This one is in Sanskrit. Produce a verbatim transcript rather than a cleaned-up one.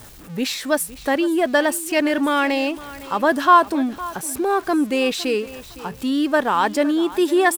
विश्वस्तरीयदलस्य निर्माणे अवधातुम् अस्माकं देशे अतीव राजनीतिः अस्ति।